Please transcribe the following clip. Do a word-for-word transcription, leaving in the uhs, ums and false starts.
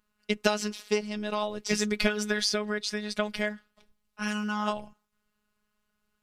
It doesn't fit him at all. It's Is it because they're so rich they just don't care? I don't know.